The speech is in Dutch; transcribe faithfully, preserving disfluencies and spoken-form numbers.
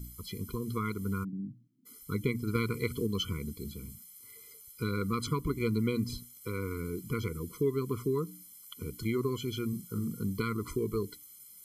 en klantwaardebenadering. Maar ik denk dat wij daar echt onderscheidend in zijn. Uh, maatschappelijk rendement, uh, daar zijn ook voorbeelden voor. Uh, Triodos is een, een, een duidelijk voorbeeld